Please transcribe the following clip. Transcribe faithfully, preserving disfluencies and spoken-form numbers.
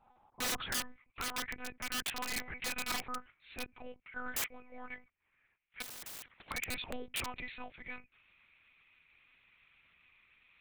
"Well, sir, I reckon I'd better tell you and get it over," said old Parrish one morning, like his old jaunty self again.